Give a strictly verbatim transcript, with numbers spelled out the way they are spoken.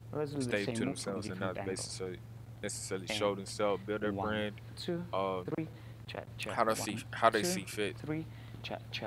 stay to themselves and not necessarily necessarily show themselves, build their brand, two, uh, three, chat, chat, how they see how they see fit. Three, chat, chat.